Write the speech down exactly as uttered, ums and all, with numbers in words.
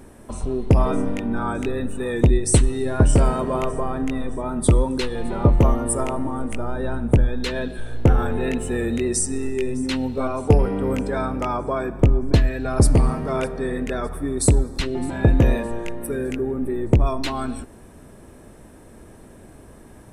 Fuphami nalendlela siyahlaba abanye banzongela phansi amandla yanvelela nalendlela siyenyuka kodwa ntanga bayiphumela simakade ndakufisa ukuphumelela cela undipha amandla.